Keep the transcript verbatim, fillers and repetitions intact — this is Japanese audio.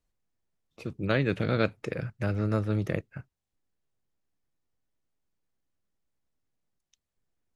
ちょっと難易度高かったよ。なぞなぞみたいな。